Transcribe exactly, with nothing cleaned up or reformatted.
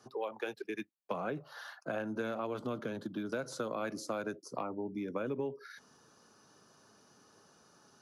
or I'm going to let it by. And uh, I was not going to do that, so I decided I will be available.